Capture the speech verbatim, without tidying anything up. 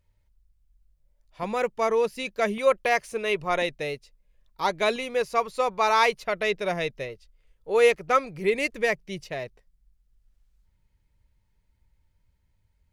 हमर पड़ोसी कहियो टैक्स नहि भरैत अछि आ गलीमे सबसँ बड़ाई छँटैत रहैत अछि। ओ एकदम घृणित व्यक्ति छथि।